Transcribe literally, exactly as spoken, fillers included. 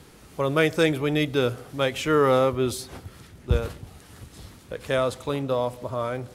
One of the main things we need to make sure of is that that cow is cleaned off behind.